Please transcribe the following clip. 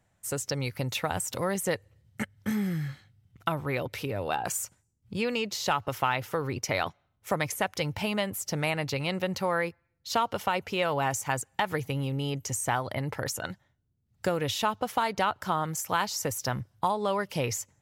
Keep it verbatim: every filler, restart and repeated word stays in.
System you can trust, or is it a real P O S? You need Shopify for retail. From accepting payments to managing inventory, Shopify P O S has everything you need to sell in person. Go to shopify.com slash system, all lowercase,